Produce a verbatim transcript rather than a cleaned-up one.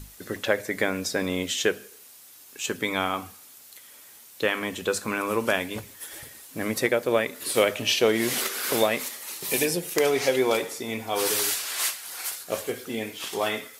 to protect against any ship shipping uh, damage. It does come in a little baggie. Let me take out the light so I can show you the light. It is a fairly heavy light, seeing how it is a fifty inch light.